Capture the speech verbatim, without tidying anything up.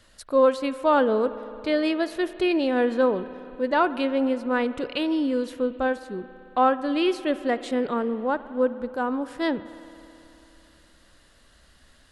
Scores he followed till he was fifteen years old, without giving his mind to any useful pursuit, or the least reflection on what would become of him.